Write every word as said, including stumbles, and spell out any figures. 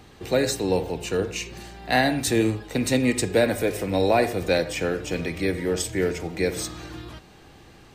replace the local church, and to continue to benefit from the life of that church and to give your spiritual gifts